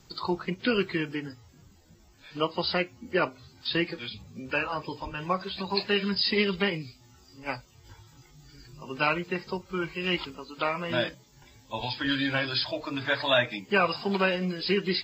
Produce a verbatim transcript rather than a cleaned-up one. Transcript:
er toch ook geen Turken binnen. En dat was hij, ja, zeker dus bij een aantal van mijn makkers nogal tegen het zere been. Ja, we hadden daar niet echt op uh, gerekend, dat we daarmee... Nee, dat was voor jullie een hele schokkende vergelijking. Ja, dat vonden wij een zeer